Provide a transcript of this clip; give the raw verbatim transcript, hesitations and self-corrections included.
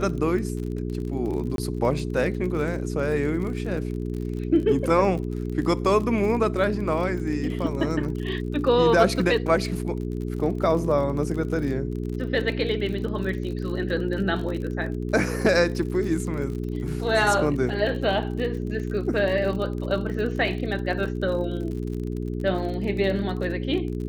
dois, tipo, do suporte técnico, né? Só é eu e meu chefe. Então, ficou todo mundo atrás de nós e falando. Ficou... E acho que, fez... acho que ficou, ficou um caos lá na secretaria. Tu fez aquele meme do Homer Simpson entrando dentro da moita, sabe? É, tipo isso mesmo. Well, olha só, des- desculpa, eu, vou, eu preciso sair que minhas gatas estão estão revirando uma coisa aqui.